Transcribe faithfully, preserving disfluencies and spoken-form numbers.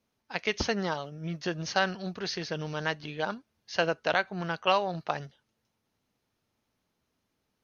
Aquest senyal, mitjançant un procés anomenat lligam, s'adaptarà com una clau a un pany.